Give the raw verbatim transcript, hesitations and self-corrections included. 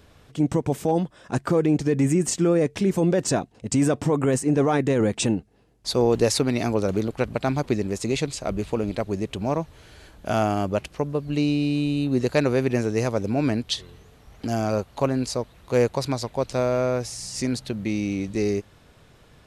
In proper form, according to the deceased lawyer Cliff Ombeta, it is a progress in the right direction. So there are so many angles that have been looked at, but I'm happy with the investigations. I'll be following it up with it tomorrow. Uh, but probably with the kind of evidence that they have at the moment, uh, Colin so uh, Cosmas Okotha seems to be the